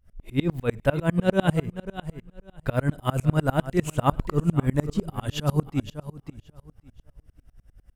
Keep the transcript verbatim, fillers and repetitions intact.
हे वैताग आणणारं आहे, कारण आज मला ते साफ करून मिळण्याची आशा होती.